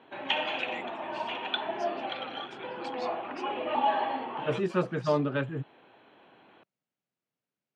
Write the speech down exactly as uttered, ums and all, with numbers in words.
Das ist was Besonderes.